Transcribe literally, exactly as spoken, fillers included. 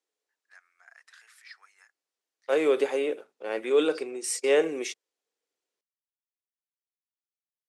لما تخف شويه. ايوه دي حقيقة، يعني بيقول لك ان السيان مش